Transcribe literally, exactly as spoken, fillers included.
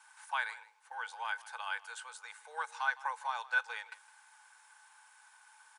fighting for his life tonight. This was the fourth high-profile deadly encounter.